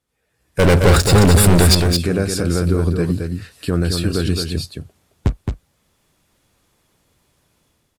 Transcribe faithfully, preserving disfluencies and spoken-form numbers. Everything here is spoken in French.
Elle appartient à la Fondation Gala Salvador Dalí qui en assure la gestion.